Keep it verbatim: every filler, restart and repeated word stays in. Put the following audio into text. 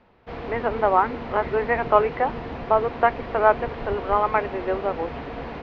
Més endavant, l'Església Catòlica va adoptar aquesta data per celebrar la Mare de Déu d'agost.